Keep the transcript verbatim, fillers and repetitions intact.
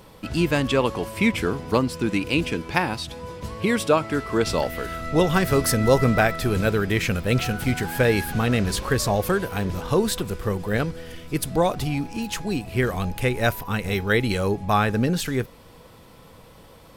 The evangelical future runs through the ancient past. Here's Doctor Chris Alford. Well, hi folks, and welcome back to another edition of Ancient Future Faith. My name is Chris Alford. I'm the host of the program. It's brought to you each week here on K F I A Radio by the Ministry of